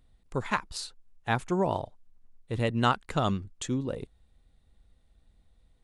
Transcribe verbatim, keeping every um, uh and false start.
Perhaps, after all, it had not come too late.